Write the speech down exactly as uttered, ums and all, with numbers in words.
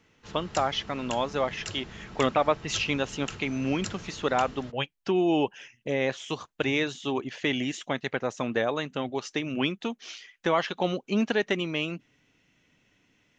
fantástica no Nós. Eu acho que quando eu tava assistindo, assim, eu fiquei muito fissurado, muito é, surpreso e feliz com a interpretação dela, então eu gostei muito. Então eu acho que como entretenimento